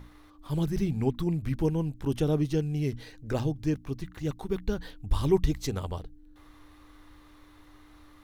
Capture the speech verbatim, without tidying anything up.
আমাদের এই নতুন বিপণন প্রচারাভিযান নিয়ে গ্রাহকদের প্রতিক্রিয়া খুব একটা ভালো ঠেকছে না আমার।